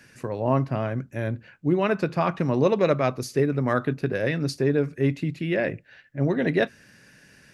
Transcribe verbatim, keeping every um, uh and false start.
for a long time. And we wanted to talk to him a little bit about the state of the market today and the state of A T T A. And we're going to get